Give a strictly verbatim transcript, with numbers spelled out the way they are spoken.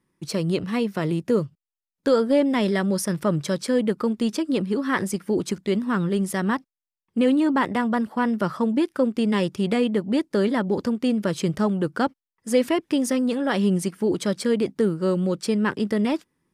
trải nghiệm hay và lý tưởng. Tựa game này là một sản phẩm trò chơi được công ty trách nhiệm hữu hạn dịch vụ trực tuyến Hoàng Linh ra mắt. Nếu như bạn đang băn khoăn và không biết công ty này thì đây được biết tới là Bộ Thông tin và Truyền thông được cấp giấy phép kinh doanh những loại hình dịch vụ trò chơi điện tử G một trên mạng Internet.